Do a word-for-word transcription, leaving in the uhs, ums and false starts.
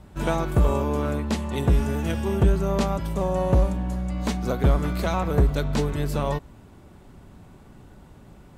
Łatwo, i nigdy nie pójdzie za łatwo. Zagramy kawę i tak płynie całą